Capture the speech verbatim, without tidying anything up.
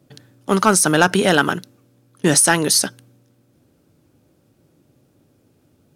on kanssamme läpi elämän, myös sängyssä.